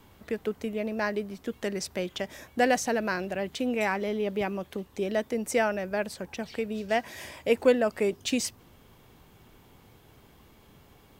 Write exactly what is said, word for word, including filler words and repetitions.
tutti gli animali di tutte le specie, dalla salamandra al cinghiale li abbiamo tutti, e l'attenzione verso ciò che vive è quello che ci